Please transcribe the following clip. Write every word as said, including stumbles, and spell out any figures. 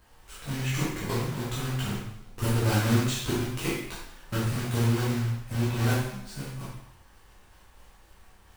Some instructor will turn to when the man needs to be kicked and things go wrong and you do that.